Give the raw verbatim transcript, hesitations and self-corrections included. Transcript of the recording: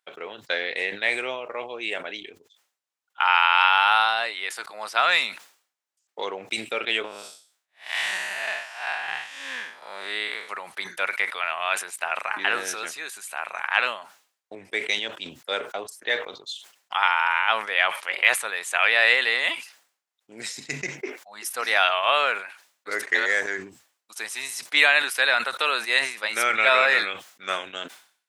La pregunta es negro, rojo y amarillo. Ah, ¿y eso cómo saben? Por un pintor que yo... Uy, por un pintor que conoce, está raro, sí, socio, eso está raro. Un pequeño pintor austriaco, socio. Ah, vea pues, eso le sabe a él, ¿eh? Un historiador. Usted, okay, que, usted se inspira en él, usted levanta todos los días y va inspirado no, no, no, a él. No, no, no, no.